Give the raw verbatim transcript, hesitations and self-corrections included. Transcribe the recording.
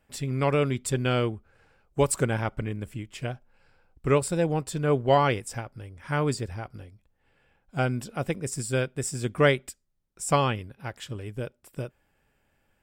not only to know what's going to happen in the future, but also they want to know why it's happening. How is it happening? And I think this is a this is a great sign, actually, that that